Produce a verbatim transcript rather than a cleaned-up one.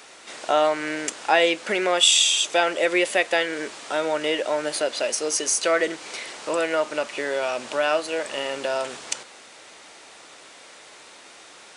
Um, I pretty much found every effect I, I wanted on this website. So let's get started. Go ahead and open up your um, browser and um,